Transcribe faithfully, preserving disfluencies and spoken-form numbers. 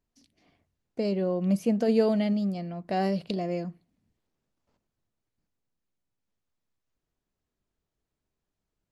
pero me siento yo una niña, ¿no? Cada vez que la veo.